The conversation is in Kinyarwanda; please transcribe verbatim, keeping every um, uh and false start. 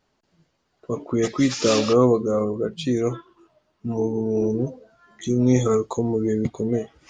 Bakwiye kwitabwaho bagahabwa agaciro mu bumuntu by'umwihariko mu bihe bikomeye.